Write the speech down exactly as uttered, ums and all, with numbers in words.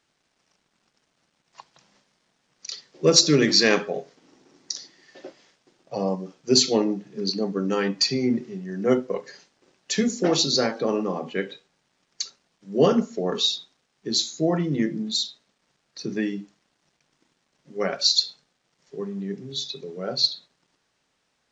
Let's do an example. Um, this one is number nineteen in your notebook. Two forces act on an object. One force is forty newtons to the west. forty newtons to the west.